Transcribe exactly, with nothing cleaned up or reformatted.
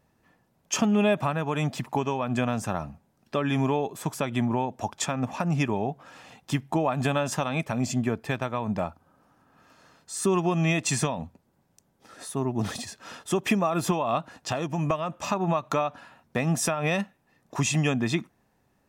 첫눈에 반해버린 깊고도 완전한 사랑, 떨림으로 속삭임으로 벅찬 환희로 깊고 완전한 사랑이 당신 곁에 다가온다. 소르본느의 지성, 소르본느의 지성, 소피 마르소와 자유분방한 팝음악가 뱅상의 구십 년대식